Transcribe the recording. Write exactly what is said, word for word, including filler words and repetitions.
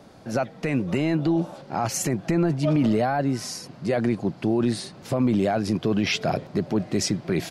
atendendo a centenas de milhares de agricultores familiares em todo o estado, depois de ter sido prefeito.